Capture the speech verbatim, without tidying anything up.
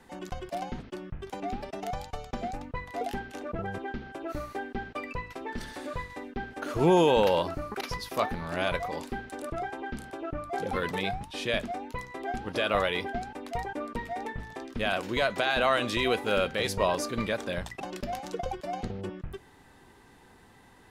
Cool. This is fucking radical. You heard me. Shit. We're dead already. Yeah, we got bad R N G with the baseballs. Couldn't get there.